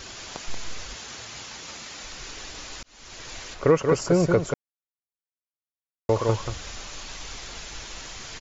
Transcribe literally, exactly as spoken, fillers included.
Крошка сын, как кроха.